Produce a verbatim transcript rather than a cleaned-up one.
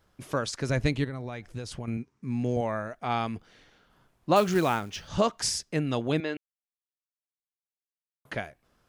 first because I think you're going to like this one more. Um, Luxury Lounge, hooks in the women. Okay.